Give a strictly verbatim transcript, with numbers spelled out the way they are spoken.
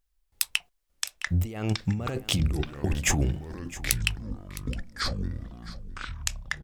Dhiang' mara kido ochung'.